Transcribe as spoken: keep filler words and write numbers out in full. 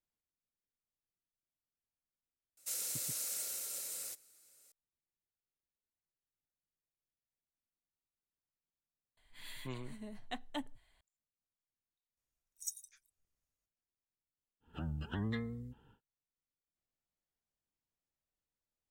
Ujú.